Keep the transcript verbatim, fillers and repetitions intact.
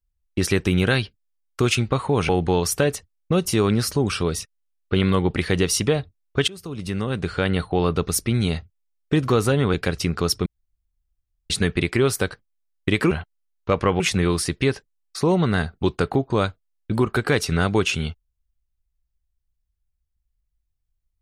Если это и не рай, то очень похоже. Попробовал встать, но тело не слушалось. Понемногу приходя в себя, почувствовал ледяное дыхание холода по спине. Перед глазами моя картинка воспоминаний. Ночной перекресток, перекрутка, попробовал на велосипед, сломанная, будто кукла, фигурка Кати на обочине.